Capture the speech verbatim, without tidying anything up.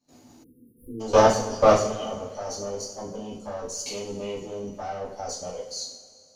He was also the president of a cosmetics company called Scandinavian Biocosmetics.